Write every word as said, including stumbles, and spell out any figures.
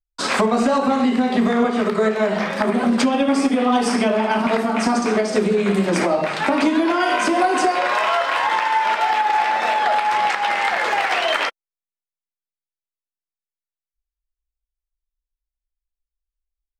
From myself, Andy, thank you very much. Have a great night. Enjoy the rest of your lives together and have a fantastic rest of your evening as well. Thank you, good night, see you later.